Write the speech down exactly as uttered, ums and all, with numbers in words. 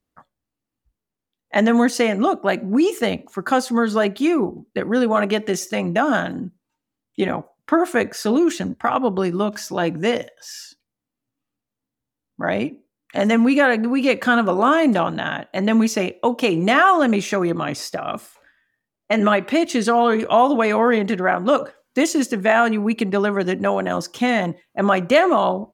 And then we're saying, look, like we think for customers like you that really want to get this thing done, you know, perfect solution probably looks like this. Right? And then we got to, we get kind of aligned on that. And then we say, okay, now let me show you my stuff. And my pitch is all, all the way oriented around, look, this is the value we can deliver that no one else can. And my demo